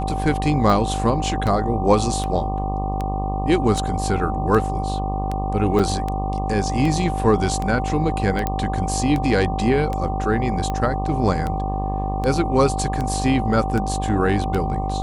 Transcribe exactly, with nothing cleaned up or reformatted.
to fifteen miles from Chicago was a swamp. It was considered worthless, but it was as easy for this natural mechanic to conceive the idea of draining this tract of land as it was to conceive methods to raise buildings.